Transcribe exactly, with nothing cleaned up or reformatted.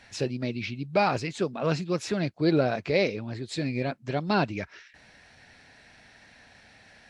di medici di base, insomma la situazione è quella che è, è una situazione drammatica.